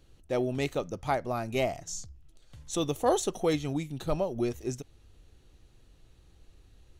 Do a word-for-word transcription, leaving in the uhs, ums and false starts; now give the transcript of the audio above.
that will make up the pipeline gas. So the first equation we can come up with is the